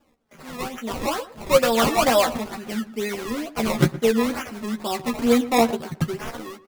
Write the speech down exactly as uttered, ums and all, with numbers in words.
For the one that I watched on season three, and then the series season four, season four is